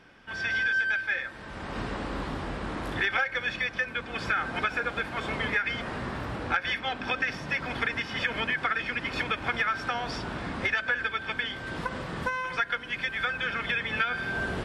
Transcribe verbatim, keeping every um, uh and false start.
Saisie de cette affaire. Il est vrai que M. Étienne de Poncin, ambassadeur de France en Bulgarie, a vivement protesté contre les décisions rendues par les juridictions de première instance et d'appel de votre pays. Dans un communiqué du vingt-deux janvier deux mille neuf,